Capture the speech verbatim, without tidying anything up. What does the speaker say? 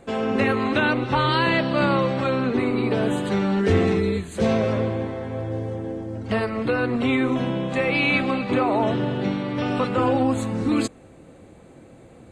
And the piper will lead us to reason, and a new day will dawn for those who